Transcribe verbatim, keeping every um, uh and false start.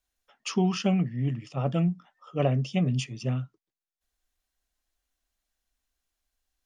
出生于吕伐登，荷兰天文学家。